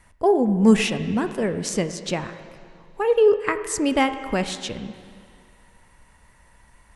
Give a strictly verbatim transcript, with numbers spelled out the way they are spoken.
"Oh, musha mother," says Jack, "why do you ax me that question?"